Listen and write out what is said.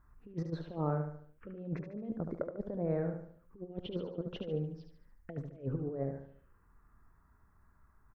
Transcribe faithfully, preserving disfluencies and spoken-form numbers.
He is far from the enjoyment of the earth and air who watches o'er the chains as they who wear.